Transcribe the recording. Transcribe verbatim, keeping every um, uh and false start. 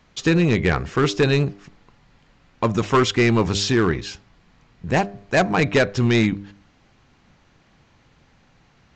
First inning again. First inning of the first game of a series. That that might get to me